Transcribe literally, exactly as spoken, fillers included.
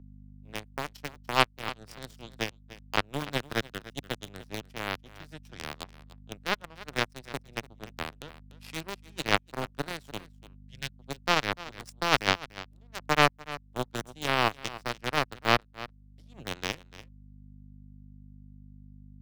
ne facem treaba în sensul de a nu ne prețuși pe Dumnezeu, ceea ce zeciuiala. Întreaga noastră viață este binecuvântată și rodirea, progresul, binecuvântarea, bunăstarea, nu neapărat bogăția exagerată, dar binele